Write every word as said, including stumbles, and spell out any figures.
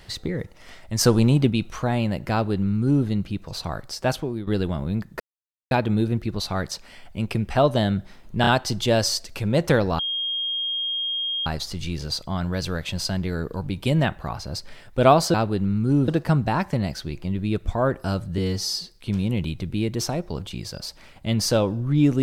Spirit. And so we need to be praying that God would move in people's hearts. That's what we really want. We want God to move in people's hearts and compel them not to just commit their lives to Jesus on Resurrection Sunday or, or begin that process, but also God would move to come back the next week and to be a part of this community, to be a disciple of Jesus. And so really